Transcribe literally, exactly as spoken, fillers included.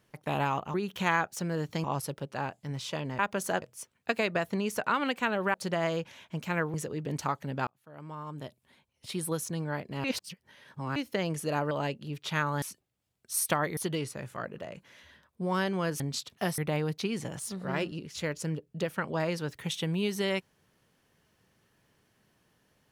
check that out. I'll recap some of the things. I'll also put that in the show notes. Wrap us up. Okay, Bethany, so I'm going to kind of wrap today and kind of things that we've been talking about for a mom that she's listening right now. Two things that I really like you've challenged start your to do so far today. One was a your day with Jesus, mm-hmm. right? You shared some different ways with Christian music.